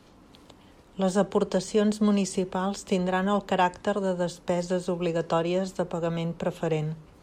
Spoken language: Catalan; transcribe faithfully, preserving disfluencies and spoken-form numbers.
Les aportacions municipals tindran el caràcter de despeses obligatòries de pagament preferent.